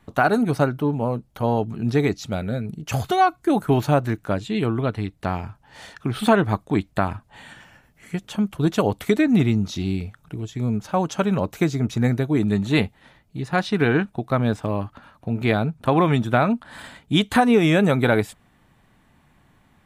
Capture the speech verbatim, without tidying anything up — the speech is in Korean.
다른 교사들도 뭐 더 문제가 있지만은 초등학교 교사들까지 연루가 돼 있다. 그리고 수사를 받고 있다. 이게 참 도대체 어떻게 된 일인지, 그리고 지금 사후 처리는 어떻게 지금 진행되고 있는지 이 사실을 국감에서 공개한 더불어민주당 이탄희 의원 연결하겠습니다.